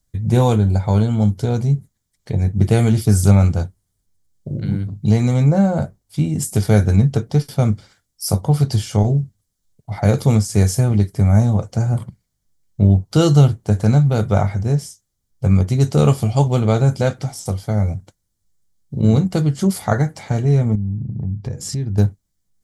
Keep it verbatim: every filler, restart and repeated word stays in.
الدول اللي حوالين المنطقة دي كانت بتعمل ايه في الزمن ده. و- امم. لأن منها في استفادة إن أنت بتفهم ثقافة الشعوب وحياتهم السياسية والاجتماعية وقتها، وبتقدر تتنبأ بأحداث لما تيجي تقرا في الحقبة اللي بعدها تلاقيها بتحصل فعلا. وانت بتشوف حاجات حالية من من التأثير ده.